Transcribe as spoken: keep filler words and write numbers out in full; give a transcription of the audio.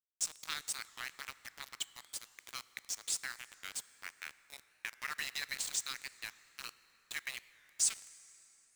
Sometimes I might not pick up as much as the comments I'm staring at, and whatever you give me is just not going to get uh, to me. So